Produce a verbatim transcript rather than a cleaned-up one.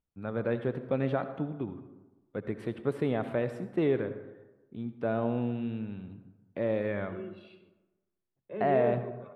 Na verdade, a gente vai ter que planejar tudo. Vai ter que ser, tipo assim, a festa inteira. Então, é, Ixi, é mesmo? é,